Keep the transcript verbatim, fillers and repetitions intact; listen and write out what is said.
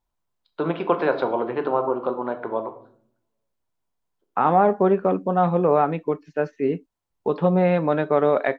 তুমি কি করতে চাচ্ছো বলো দেখি, তোমার পরিকল্পনা একটু বলো। আমার পরিকল্পনা হলো, আমি করতে চাচ্ছি প্রথমে, মনে করো